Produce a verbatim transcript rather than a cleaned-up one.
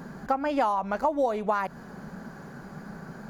ก็ไม่ยอมมันก็โวยวาย